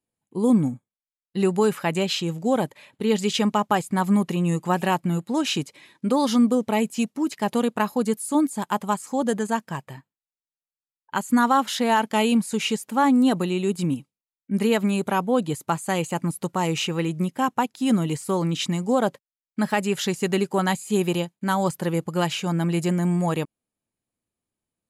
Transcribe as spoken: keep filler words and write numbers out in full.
Луну. Любой входящий в город, прежде чем попасть на внутреннюю квадратную площадь, должен был пройти путь, который проходит Солнце от восхода до заката. Основавшие Аркаим существа не были людьми. Древние прабоги, спасаясь от наступающего ледника, покинули солнечный город, находившийся далеко на севере, на острове, поглощенном ледяным морем,